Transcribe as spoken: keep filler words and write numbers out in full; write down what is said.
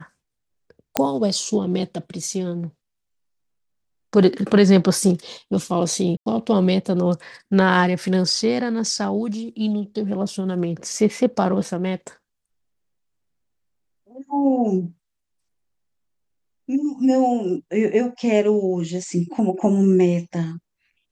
Qual é sua meta para esse ano? Por, por exemplo, assim, eu falo assim, qual a tua meta no- na área financeira, na saúde e no teu relacionamento? Você separou essa meta? Não, não, não, eu, eu quero hoje, assim, como, como meta.